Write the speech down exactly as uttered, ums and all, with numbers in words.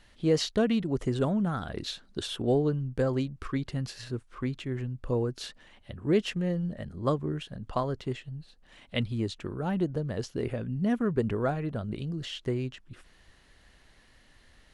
He has studied with his own eyes the swollen-bellied pretenses of preachers and poets, and rich men and lovers and politicians, and he has derided them as they have never been derided on the English stage before.